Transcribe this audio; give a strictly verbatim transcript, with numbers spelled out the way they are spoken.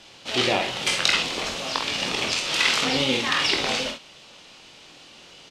Tidak. Ini